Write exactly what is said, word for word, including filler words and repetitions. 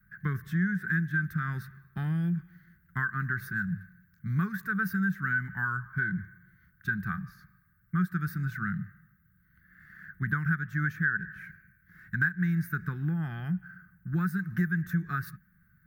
Both Jews and Gentiles, all are under sin. Most of us in this room are who? Gentiles. Most of us in this room. We don't have a Jewish heritage. And that means that the law wasn't given to us